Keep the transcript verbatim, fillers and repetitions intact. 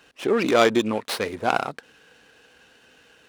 Surely I did not say that.